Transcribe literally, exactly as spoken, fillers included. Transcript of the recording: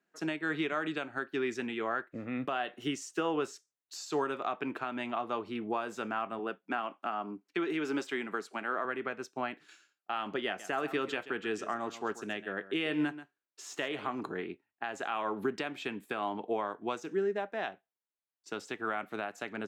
Schwarzenegger. He had already done Hercules in New York, mm-hmm. but he still was sort of up and coming, although he was a Mount, Mount um, he, he was a Mister Universe winner already by this point. Um, but yeah, yeah Sally, Sally Field, Jeff Bridges, Bridges Arnold Schwarzenegger, Schwarzenegger in Stay Hungry as our redemption film, or was it really that bad? So stick around for that segment.